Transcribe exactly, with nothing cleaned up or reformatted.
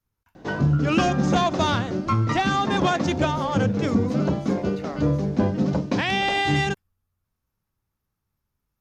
You look so fine, tell me what you gonna do.